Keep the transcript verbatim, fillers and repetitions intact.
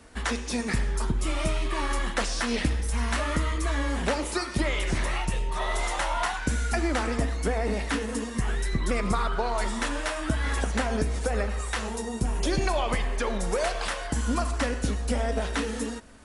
짙은 어깨가 다시 살아나 Once again Everybody get ready Me and my boys Smelling feeling You know how we do it Must get it together